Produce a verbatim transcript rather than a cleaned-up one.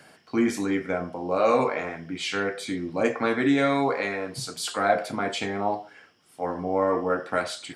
please leave them below, and be sure to like my video and subscribe to my channel for more WordPress tutorials.